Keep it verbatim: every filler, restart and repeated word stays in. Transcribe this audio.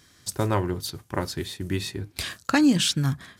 останавливаться в процессе бесед? Конечно.